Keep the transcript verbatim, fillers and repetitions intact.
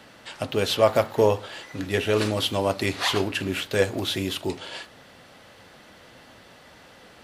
A to je svakako gdje želimo osnovati sveučilište u Sisku.